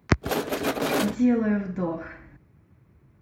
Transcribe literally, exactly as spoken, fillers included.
делаю вдох